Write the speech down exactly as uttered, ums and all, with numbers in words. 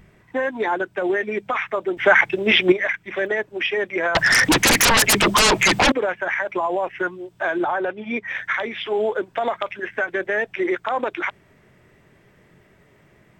ثانية على التوالي تحتضن ساحة النجمي احتفالات مشابهة لتلك التي تقام في كبرى ساحات العواصم العالمية، حيث انطلقت الاستعدادات لإقامة الحفل